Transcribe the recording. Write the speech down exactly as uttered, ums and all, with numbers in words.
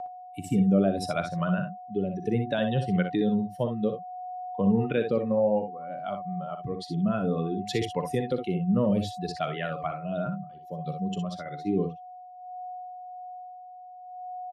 y cien dólares a la semana durante treinta años invertido en un fondo con un retorno aproximado de un seis por ciento, que no es descabellado para nada. Hay fondos mucho más agresivos